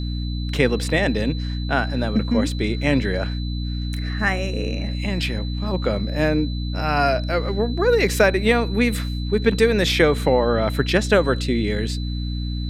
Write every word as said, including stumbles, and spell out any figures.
Caleb stand-in, uh, and that would, of mm-hmm. course, be Andrea. Hi. Andrea, welcome. And uh, we're really excited. You know, we've we've been doing this show for uh, for just over two years.